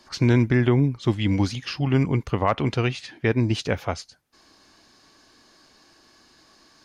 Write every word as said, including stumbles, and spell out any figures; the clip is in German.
Erwachsenenbildung sowie Musikschulen und Privatunterricht werden nicht erfasst.